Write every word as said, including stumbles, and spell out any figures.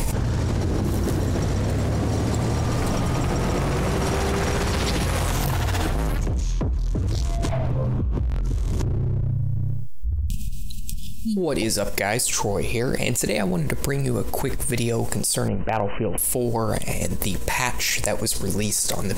What is up guys, Troy here, and today I wanted to bring you a quick video concerning Battlefield four and the patch that was released on the